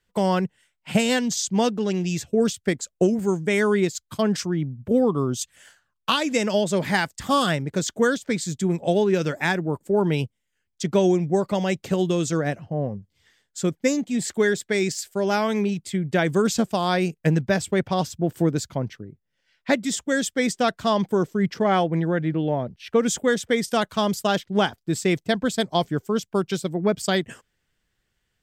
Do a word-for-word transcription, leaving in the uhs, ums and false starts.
on hand smuggling these horse picks over various country borders, I then also have time, because Squarespace is doing all the other ad work for me, to go and work on my Killdozer at home. So thank you, Squarespace, for allowing me to diversify in the best way possible for this country. Head to squarespace dot com for a free trial when you're ready to launch. Go to squarespace dot com slash left to save ten percent off your first purchase of a website